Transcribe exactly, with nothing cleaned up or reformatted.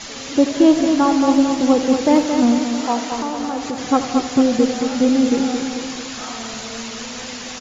The case is now moving towards assessment of how much is structural between the